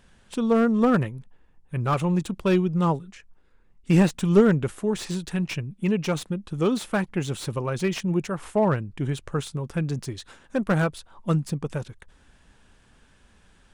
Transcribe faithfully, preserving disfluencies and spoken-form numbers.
to learn learning, and not only to play with knowledge. He has to learn to force his attention in adjustment to those factors of civilization which are foreign to his personal tendencies, and perhaps unsympathetic.